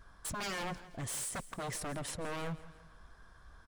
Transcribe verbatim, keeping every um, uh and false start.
smell, a sickly sort of smell.